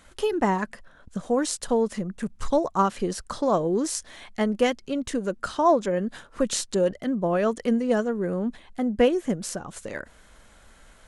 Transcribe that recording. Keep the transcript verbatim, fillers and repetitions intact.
Came back, the horse told him to pull off his clothes and get into the cauldron which stood and boiled in the other room and bathe himself there.